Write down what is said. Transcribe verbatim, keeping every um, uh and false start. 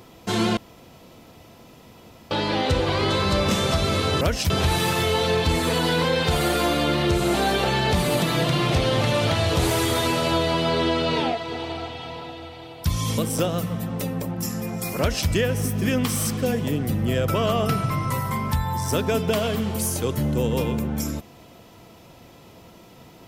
Rush. Глаза, рождественское небо, загадай все то,